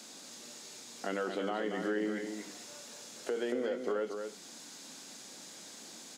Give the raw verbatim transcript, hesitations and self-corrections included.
And there's a ninety degree fitting that threads